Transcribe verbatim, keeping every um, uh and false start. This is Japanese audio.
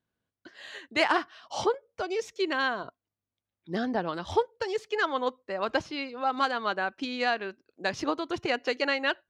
で、あ、ほんとに好きな、なんだろうな、ほんとに好きなものって、私はまだまだ ピーアール、だ仕事としてやっちゃいけないなっ